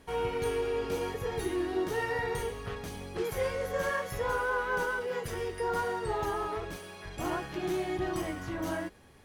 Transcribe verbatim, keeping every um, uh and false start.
is a new bird. He sings a song as we go along, walking in a winter wonderland.